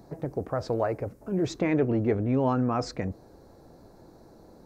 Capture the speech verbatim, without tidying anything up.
Technical press alike have understandably given Elon Musk and